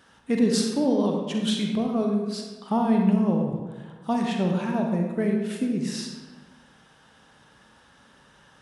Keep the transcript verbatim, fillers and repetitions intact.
It is full of juicy bugs, I know. I shall have a great feast.